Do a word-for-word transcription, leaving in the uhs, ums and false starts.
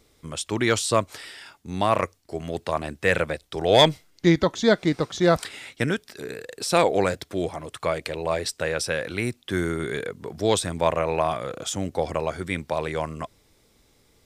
studiossa Markku Mutanen, tervetuloa. Kiitoksia, kiitoksia. Ja nyt sä olet puuhannut kaikenlaista ja se liittyy vuosien varrella sun kohdalla hyvin paljon